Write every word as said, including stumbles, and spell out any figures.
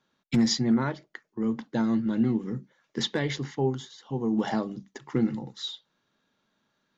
In a cinematic rope-down maneuver, the special forces hover-helmet the criminals.